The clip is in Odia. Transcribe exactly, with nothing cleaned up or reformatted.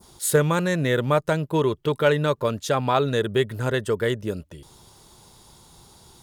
ସେମାନେ ନିର୍ମାତାଙ୍କୁ ଋତୁକାଳୀନ କଞ୍ଚାମାଲ୍ ନିର୍ବିଘ୍ନରେ ଯୋଗାଇ ଦିଅନ୍ତି ।